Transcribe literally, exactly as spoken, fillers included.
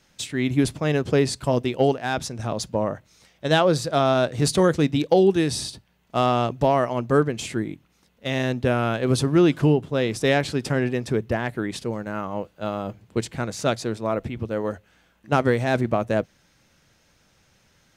Street. He was playing at a place called the Old Absinthe House Bar. And that was uh, historically the oldest uh, bar on Bourbon Street. And uh, it was a really cool place. They actually turned it into a daiquiri store now, uh, which kind of sucks. There was a lot of people that were not very happy about that.